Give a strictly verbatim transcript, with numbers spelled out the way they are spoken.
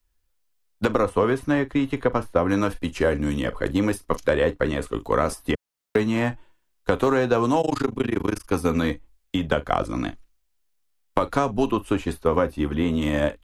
Добросовестная критика поставлена в печальную необходимость повторять по нескольку раз те положения, которые давно уже были высказаны и доказаны. Пока будут существовать явления